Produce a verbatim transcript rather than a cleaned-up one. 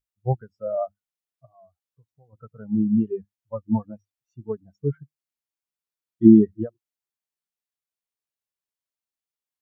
Бога за то слово, которое мы имели возможность сегодня слышать. И я